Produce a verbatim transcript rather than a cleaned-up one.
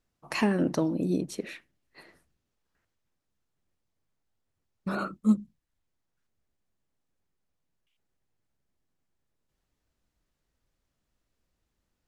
看综艺，其实